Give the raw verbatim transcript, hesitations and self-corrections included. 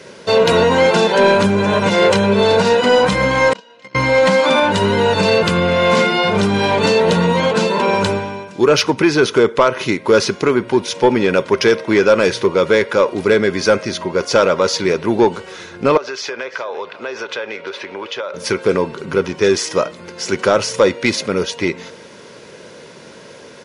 U Raško-Prizrenskoj eparhiji, koja se prvi put spominje na početku jedanaestog veka u vreme vizantijskog cara Vasilija drugog, nalaze se neka od najznačajnijih dostignuća crkvenog graditeljstva, slikarstva i pismenosti